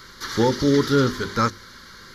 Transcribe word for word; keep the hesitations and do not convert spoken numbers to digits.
Vorbote für das